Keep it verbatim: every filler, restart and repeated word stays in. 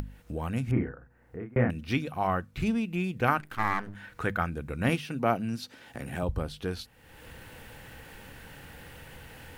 Want to hear. Again, G R T V D dot com. Click on the donation buttons and help us just